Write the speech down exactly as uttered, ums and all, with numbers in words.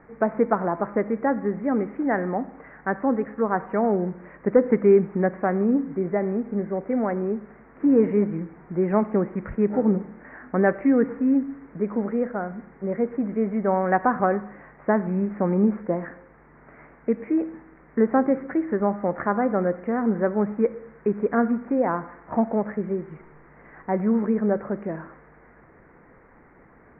passer par là, par cette étape de se dire, mais finalement, un temps d'exploration où peut-être c'était notre famille, des amis qui nous ont témoigné qui est Jésus, des gens qui ont aussi prié pour nous. On a pu aussi découvrir les récits de Jésus dans la parole, sa vie, son ministère. Et puis, le Saint-Esprit faisant son travail dans notre cœur, nous avons aussi été invités à rencontrer Jésus, à lui ouvrir notre cœur.